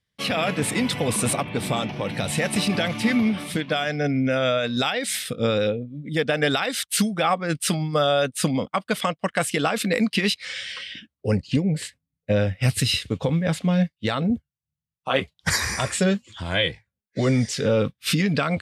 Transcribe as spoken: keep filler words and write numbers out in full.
Ja, des Intros des Abgefahren-Podcasts. Herzlichen Dank, Tim, für deinen äh, Live, äh, ja, deine Live-Zugabe zum äh, zum Abgefahren-Podcast hier live in der Endkirch. Und Jungs, äh, herzlich willkommen erstmal. Jan. Hi. Axel. Hi. Und äh, vielen Dank